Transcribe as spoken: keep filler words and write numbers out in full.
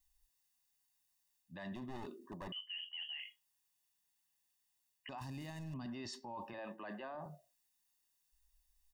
dan juga kebajikan yang lain. Keahlian Majlis Perwakilan Pelajar